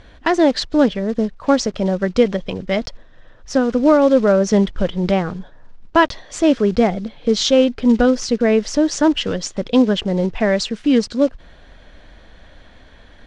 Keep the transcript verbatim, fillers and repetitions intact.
As an exploiter, the Corsican overdid the thing a bit, so the world arose and put him down. But, safely dead, his shade can boast a grave so sumptuous that Englishmen in Paris refused to look